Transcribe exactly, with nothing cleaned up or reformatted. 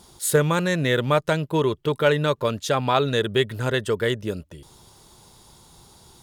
ସେମାନେ ନିର୍ମାତାଙ୍କୁ ଋତୁକାଳୀନ କଞ୍ଚାମାଲ୍ ନିର୍ବିଘ୍ନରେ ଯୋଗାଇ ଦିଅନ୍ତି ।